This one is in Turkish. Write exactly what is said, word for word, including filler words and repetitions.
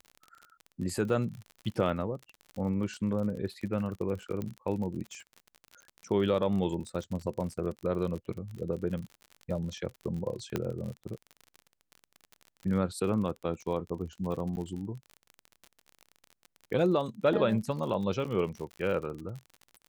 Liseden bir tane var. Onun dışında hani eskiden arkadaşlarım kalmadı hiç. Çoğuyla aram bozuldu saçma sapan sebeplerden ötürü ya da benim yanlış yaptığım bazı şeylerden ötürü. Üniversiteden de hatta çoğu arkadaşımla aram bozuldu. Genelde an- galiba Evet. insanlarla anlaşamıyorum çok ya herhalde.